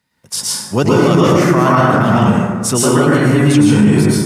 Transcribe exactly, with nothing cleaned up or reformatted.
Whether you love crime or comedy, celebrity news or news,